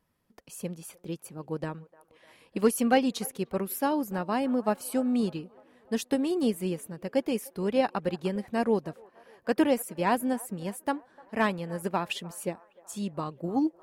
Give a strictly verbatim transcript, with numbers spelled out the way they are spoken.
семьдесят третьего года. Его символические паруса узнаваемы во всем мире. Но что менее известно, так это история аборигенных народов, которая связана с местом, ранее называвшимся Тибагул,